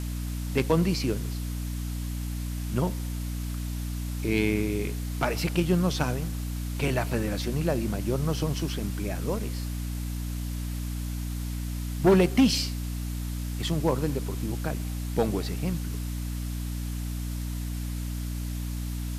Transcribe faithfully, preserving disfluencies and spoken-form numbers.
de condiciones, ¿no? Eh, parece que ellos no saben que la Federación y la DIMAYOR no son sus empleadores. Buletich es un jugador del Deportivo Cali, pongo ese ejemplo.